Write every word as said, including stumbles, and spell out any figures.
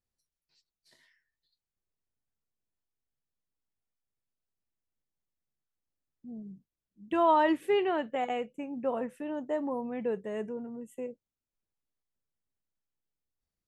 Dolphin होता है, I think dolphin होता है, मोमेड होता है, दोनों में से।